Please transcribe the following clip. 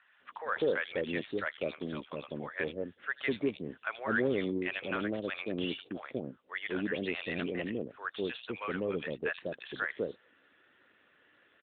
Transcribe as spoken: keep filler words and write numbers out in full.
Of course, Fred Mitchell, striking himself on the forehead. Forgive me, I'm warning you, and I'm not explaining the key point, where you'd understand in a minute, for it's just the motive of it that's the disgrace.